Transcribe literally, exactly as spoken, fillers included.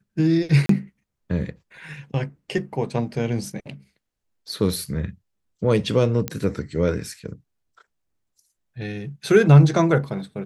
ええ。はい。あ、結構ちゃんとやるんですね。そうですね。まあ一番乗ってた時はですけど。えー、それで何時間ぐらいかかるんですか？